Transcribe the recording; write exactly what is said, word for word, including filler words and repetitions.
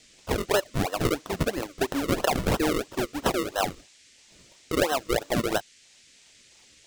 Si trattava semplicemente di una canzone che diceva: la guerra